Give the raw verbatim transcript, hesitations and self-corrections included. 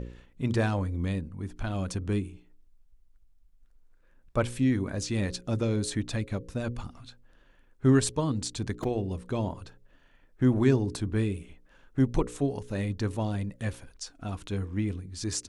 endowing men with power to be. But few as yet are those who take up their part, who respond to the call of God, who will to be, who put forth a divine effort after real existence.